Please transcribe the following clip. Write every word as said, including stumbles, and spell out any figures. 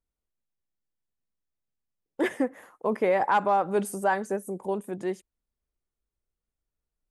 Okay, aber würdest du sagen, ist jetzt ein Grund für dich